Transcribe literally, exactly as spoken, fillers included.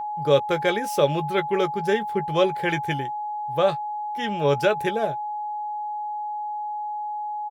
ଗତକାଲି ସମୁଦ୍ର କୂଳକୁ ଯାଇ ଫୁଟବଲ ଖେଳିଥିଲି । ବାଃ, କି ମଜା ଥିଲା!